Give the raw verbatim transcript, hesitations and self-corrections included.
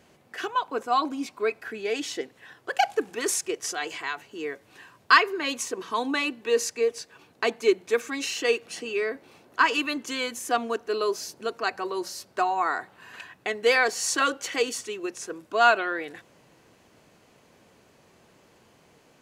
come up with all these great creation. Look at the biscuits I have here. I've made some homemade biscuits. I did different shapes here. I even did some with the little, look like a little star. And they're so tasty with some butter and